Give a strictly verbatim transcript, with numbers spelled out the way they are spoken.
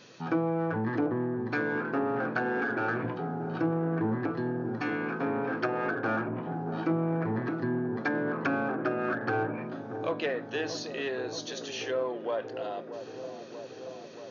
Okay, this is just to show what um,